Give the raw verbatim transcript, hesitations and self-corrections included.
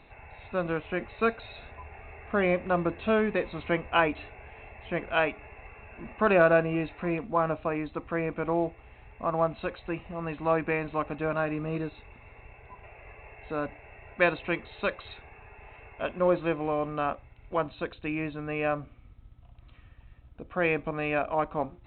cylinder strength six, preamp number two, that's a strength eight. Strength eight. Probably I'd only use preamp one if I use the preamp at all on one sixty on these low bands like I do on eighty meters. So about a strength six at noise level on uh, one sixty using the um, the preamp on the uh, ICOM.